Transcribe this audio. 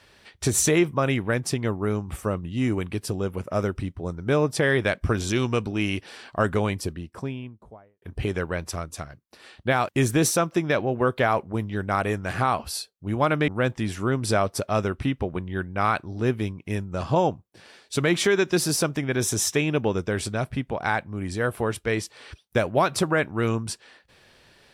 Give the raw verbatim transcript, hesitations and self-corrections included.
to save money renting a room from you and get to live with other people in the military that presumably are going to be clean, quiet, and pay their rent on time. Now, is this something that will work out when you're not in the house? We want to make rent these rooms out to other people when you're not living in the home. So make sure that this is something that is sustainable, that there's enough people at Moody's Air Force Base that want to rent rooms